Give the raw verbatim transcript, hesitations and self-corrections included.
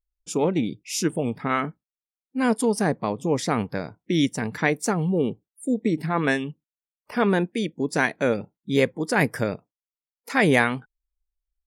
所里侍奉他。那坐在宝座上的必展开帐幕，覆庇他们，他们必不再饿，也不再渴。太阳